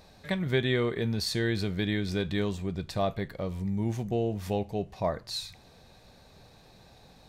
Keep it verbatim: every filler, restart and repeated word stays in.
Second video in the series of videos that deals with the topic of movable vocal parts.